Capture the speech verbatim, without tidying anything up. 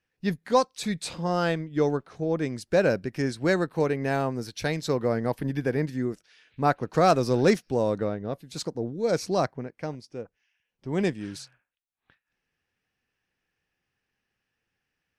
You've got to time your recordings better because we're recording now and there's a chainsaw going off. When you did that interview with Mark Lacroix, there's a leaf blower going off. You've just got the worst luck when it comes to, to interviews.